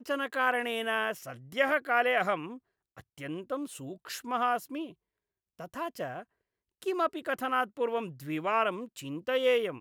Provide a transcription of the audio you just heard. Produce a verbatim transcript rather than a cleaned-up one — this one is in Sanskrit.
कश्चन कारणेन सद्यः काले अहम् अत्यन्तं सूक्ष्मः अस्मि, तथा च किमपि कथनात् पूर्वं द्विवारं चिन्तयेयम्।